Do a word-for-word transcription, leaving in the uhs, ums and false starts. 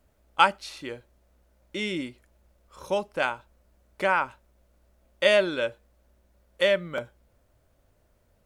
Atsje, I, Gotha, K, Elle, Emme